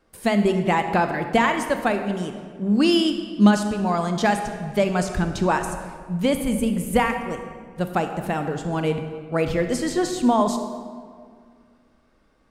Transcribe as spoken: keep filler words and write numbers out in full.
defending that governor. That is the fight we need. We must be moral and just. They must come to us. This is exactly the fight the founders wanted right here. This is a small